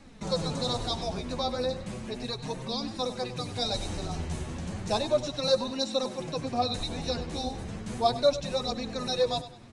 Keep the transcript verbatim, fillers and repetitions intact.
काम होइतबा बेले एथिरे खूब कम सरकारी टंका लागितला। चारि वर्ष तले भुवनेश्वर पूर्त विभाग डिविजन टू क्वार्टर स्टीर नवीकरण रे